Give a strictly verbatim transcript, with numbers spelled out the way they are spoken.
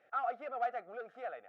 เอ้าไอ้เหี้ยมาไว้ใจกูเรื่องเหี้ยอะไรเนี่ย